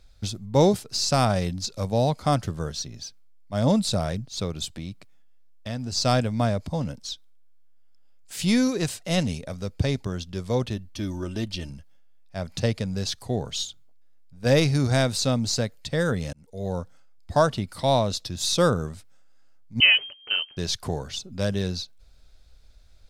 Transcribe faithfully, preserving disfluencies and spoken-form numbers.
both sides of all controversies, my own side, so to speak, and the side of my opponents. Few, if any, of the papers devoted to religion have taken this course. They who have some sectarian or party cause to serve must take this course, that is,